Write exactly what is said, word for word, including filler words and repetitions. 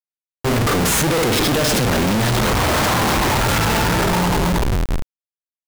全て引き出してはいない。